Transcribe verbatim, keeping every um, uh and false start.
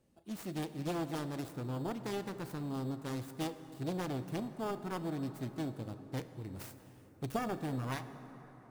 医師で医療ジャーナリストの森田豊さんをお迎えして、気になる健康トラブルについて伺っております。今日のテーマは